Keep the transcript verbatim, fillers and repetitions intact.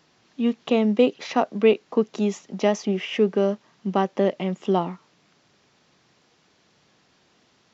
you can bake Shortbread Cookies just with sugar butter and flour.